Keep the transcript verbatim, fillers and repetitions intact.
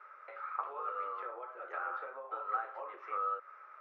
Humble, what yeah, the life differ.